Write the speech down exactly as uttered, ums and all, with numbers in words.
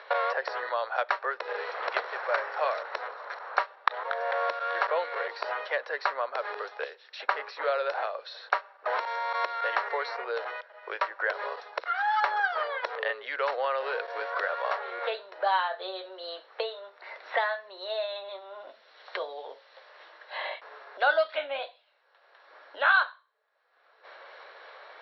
Texting your mom happy birthday, you get hit by a car. Your phone breaks, you can't text your mom happy birthday. She kicks you out of the house. And you're forced to live with your grandma. And you don't want to live with grandma. De mi pensamiento. No lo que me... ¡No!